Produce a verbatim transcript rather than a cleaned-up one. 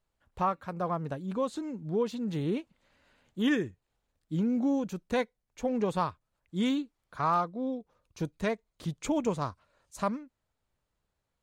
파악한다고 합니다. 이것은 무엇인지 일. 인구주택 총조사, 이. 가구주택 기초조사, 삼.